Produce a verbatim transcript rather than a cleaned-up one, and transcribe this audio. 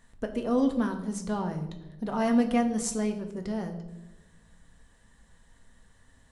But the old man has died, and I am again the slave of the dead.